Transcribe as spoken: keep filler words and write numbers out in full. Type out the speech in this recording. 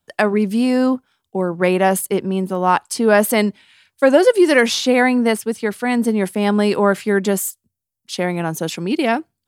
a review or rate us. It means a lot to us. And for those of you that are sharing this with your friends and your family, or if you're just sharing it on social media,